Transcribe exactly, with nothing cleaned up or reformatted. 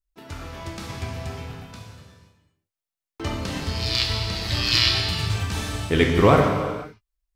Electroarc.